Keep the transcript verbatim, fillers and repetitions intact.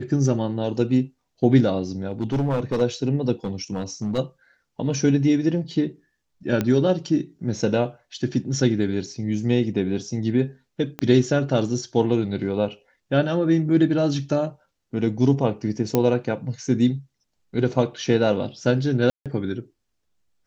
yakın zamanlarda bir hobi lazım ya. Bu durumu arkadaşlarımla da konuştum aslında. Ama şöyle diyebilirim ki ya diyorlar ki mesela işte fitness'a gidebilirsin, yüzmeye gidebilirsin gibi hep bireysel tarzda sporlar öneriyorlar. Yani ama benim böyle birazcık daha böyle grup aktivitesi olarak yapmak istediğim böyle farklı şeyler var. Sence neler yapabilirim?